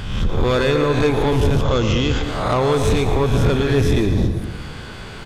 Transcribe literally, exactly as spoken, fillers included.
porém não tem como se expandir aonde se encontra estabelecido.